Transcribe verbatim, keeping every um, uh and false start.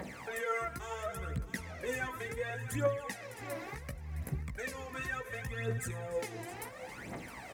You're on. Me have to get you. Me know me have to get you.